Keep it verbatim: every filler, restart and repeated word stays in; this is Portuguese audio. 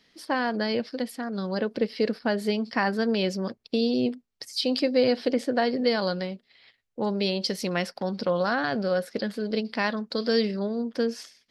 Cansada. Aí eu falei assim, ah, não, agora eu prefiro fazer em casa mesmo. E tinha que ver a felicidade dela, né? O ambiente assim mais controlado, as crianças brincaram todas juntas.